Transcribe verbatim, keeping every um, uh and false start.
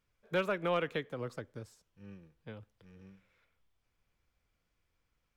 There's like no other cake that looks like this. Mm. Yeah. Mm-hmm.